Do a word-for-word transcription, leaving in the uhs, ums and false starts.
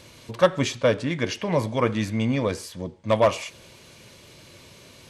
Вот как вы считаете, Игорь, что у нас в городе изменилось, вот, на ваш